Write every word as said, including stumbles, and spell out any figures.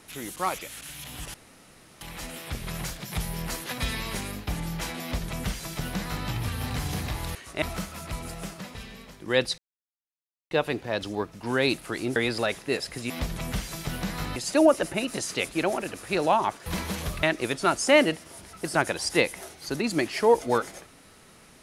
through your project. And the red scuffing pads work great for areas like this because you, you still want the paint to stick. You don't want it to peel off. And if it's not sanded, it's not going to stick. So these make short work